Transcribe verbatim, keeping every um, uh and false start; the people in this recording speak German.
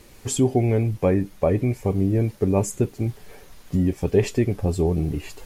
Durchsuchungen bei beiden Familien belasteten die verdächtigen Personen nicht.